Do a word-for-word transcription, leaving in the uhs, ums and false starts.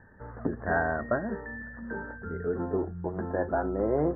Kita apa? Untuk pengecatannya